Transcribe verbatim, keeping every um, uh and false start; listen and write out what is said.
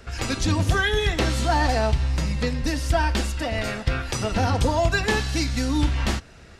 But your friends laugh, even this I can stand, but I wanna keep you.